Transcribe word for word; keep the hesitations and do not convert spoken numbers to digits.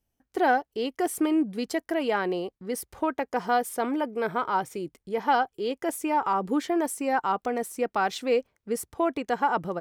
अत्र एकस्मिन् द्विचक्रयाने विस्फोटकः संलग्नः आसीत्, यः एकस्य आभूषणस्य आपणस्य पार्श्वे विस्फोटितः अभवत्।